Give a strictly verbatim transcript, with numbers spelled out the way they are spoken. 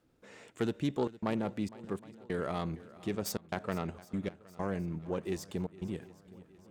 For the people that might not be super familiar, um, give us some background on who you guys are and what is Gimlet Media.